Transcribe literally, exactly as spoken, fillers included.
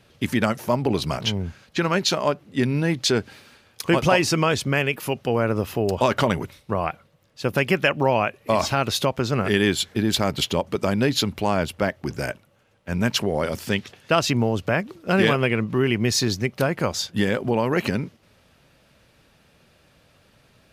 if you don't fumble as much. Mm. Do you know what I mean? So I, you need to... Who I, plays I, the most manic football out of the four? Oh, Collingwood. Right. So if they get that right, it's oh, hard to stop, isn't it? It is. It is hard to stop, but they need some players back with that. And that's why I think... Darcy Moore's back. The only yeah. one they're going to really miss is Nick Dacos. Yeah, well, I reckon...